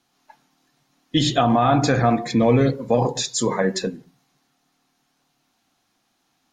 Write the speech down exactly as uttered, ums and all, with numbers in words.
Ich ermahnte Herrn Knolle, Wort zu halten.